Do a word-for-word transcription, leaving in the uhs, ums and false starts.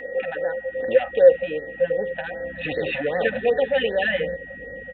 Canadá. Ya. Quiero decir, me gusta. Sí, sí, sí. Yo creo que fue liberal.